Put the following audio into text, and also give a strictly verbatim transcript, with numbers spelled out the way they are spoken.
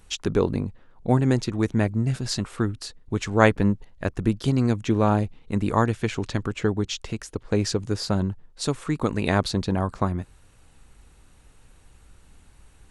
the building, ornamented with magnificent fruits, which ripen at the beginning of July in the artificial temperature which takes the place of the sun, so frequently absent in our climate.